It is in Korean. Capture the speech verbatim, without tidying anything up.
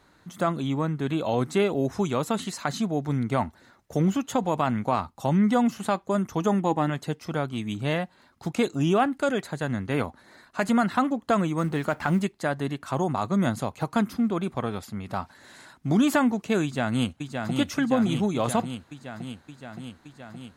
민주당 의원들이 어제 오후 여섯 시 사십오 분경 공수처 법안과 검경 수사권 조정 법안을 제출하기 위해 국회의원과를 찾았는데요. 하지만 한국당 의원들과 당직자들이 가로막으면서 격한 충돌이 벌어졌습니다. 문희상 국회의장이, 의장이 국회 출범 의장이, 이후 여섯 의장이, 의장이, 의장이, 의장이,